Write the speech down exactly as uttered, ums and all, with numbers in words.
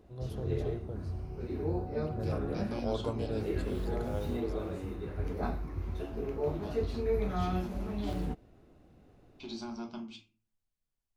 Ondan sonra şey yaparız. Yani orada nereye gideceğiz de karar veririz. Через zaten bir